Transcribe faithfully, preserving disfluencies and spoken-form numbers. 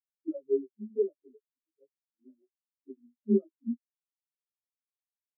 La evolución de la colectividad cristiana se inició aquí.